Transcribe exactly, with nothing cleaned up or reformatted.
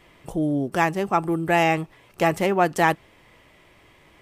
ขู่การใช้ความรุนแรงการใช้วาจา